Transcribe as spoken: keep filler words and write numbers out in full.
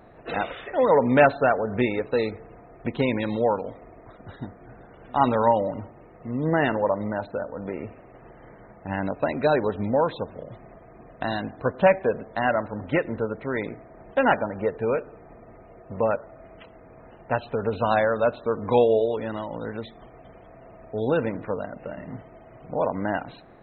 Now, what a mess that would be if they became immortal on their own. Man, what a mess that would be. And thank God He was merciful and protected Adam from getting to the tree. They're not going to get to it, but that's their desire, that's their goal, you know. They're just living for that thing. What a mess.